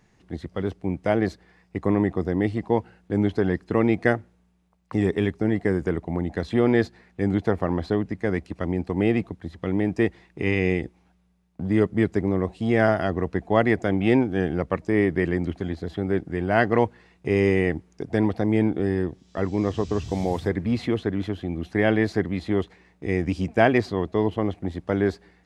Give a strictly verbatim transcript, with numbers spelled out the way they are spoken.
principales puntales económicos de México, la industria electrónica, y de electrónica de telecomunicaciones, la industria farmacéutica, de equipamiento médico principalmente, eh, bio, biotecnología, agropecuaria también, eh, la parte de la industrialización de, del agro. Eh, tenemos también eh, algunos otros como servicios, servicios industriales, servicios eh, digitales, sobre todo son los principales